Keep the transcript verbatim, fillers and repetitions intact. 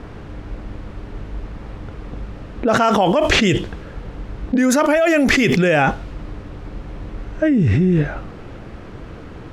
ราคาของก็ผิดดิวซับไพก็ยังผิดเลยอะไอ้เหี้ย